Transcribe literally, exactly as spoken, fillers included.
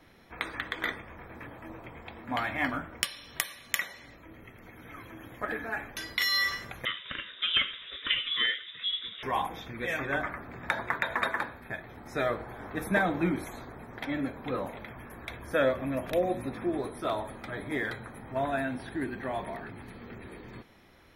my hammer. What is that? Drops. Can you guys yeah. see that? Okay. So it's now loose in the quill. So I'm going to hold the tool itself right here while I unscrew the drawbar.